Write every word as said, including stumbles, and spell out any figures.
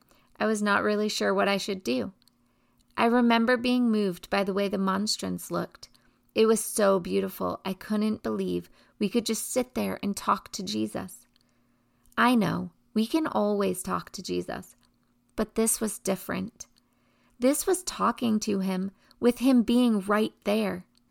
I was not really sure what I should do. I remember being moved by the way the monstrance looked. It was so beautiful, I couldn't believe we could just sit there and talk to Jesus. I know, we can always talk to Jesus, but this was different. This was talking to him, with him being right there.